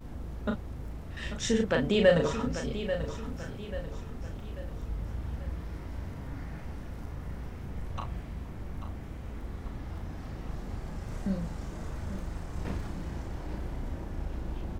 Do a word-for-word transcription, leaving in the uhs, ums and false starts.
吃是本地的那个螃蟹。嗯。